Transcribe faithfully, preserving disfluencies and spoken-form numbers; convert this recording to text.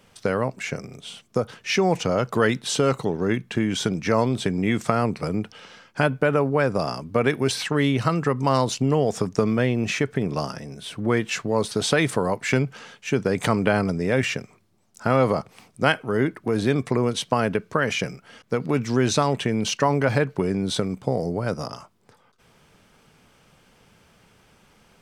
their options. The shorter Great Circle route to Saint John's in Newfoundland had better weather, but it was three hundred miles north of the main shipping lines, which was the safer option should they come down in the ocean. However, that route was influenced by a depression that would result in stronger headwinds and poor weather.